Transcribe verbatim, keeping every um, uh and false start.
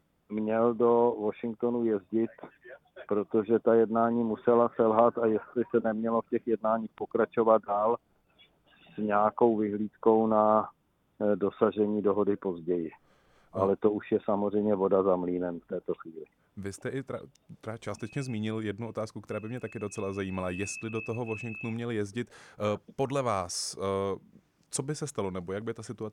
měl do Washingtonu jezdit, protože ta jednání musela selhat a jestli se nemělo v těch jednáních pokračovat dál s nějakou vyhlídkou na dosažení dohody později. Ale to už je samozřejmě voda za mlýnem v této chvíli. Vy jste i tra- tra- částečně zmínil jednu otázku, která by mě taky docela zajímala. Jestli do toho Washingtonu měl jezdit, podle vás, co by se stalo, nebo jak by ta situace